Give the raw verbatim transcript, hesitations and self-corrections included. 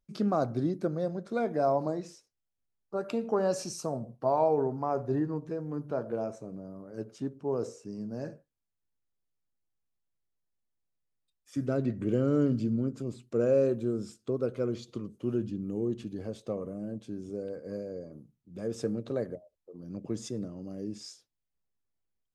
que Madrid também é muito legal, mas para quem conhece São Paulo, Madrid não tem muita graça, não. É tipo assim, né? Cidade grande, muitos prédios, toda aquela estrutura de noite, de restaurantes, é, é- deve ser muito legal também. Não conheci, não, mas.